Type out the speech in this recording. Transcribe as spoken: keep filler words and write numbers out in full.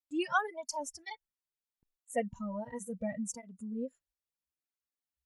Do you own a New Testament?" said Paula as the Breton started to leave.